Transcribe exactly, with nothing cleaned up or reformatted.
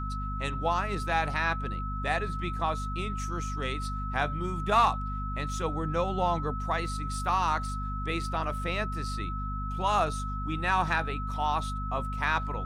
And why is that happening? That is because interest rates have moved up. And so we're no longer pricing stocks based on a fantasy. Plus, we now have a cost of capital.